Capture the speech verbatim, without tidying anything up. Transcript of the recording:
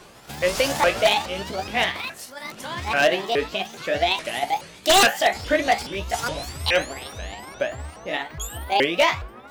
There's things like that into account. I didn't get a chance to show that guy, but Games are pretty much reached almost everything. But, yeah, there you go.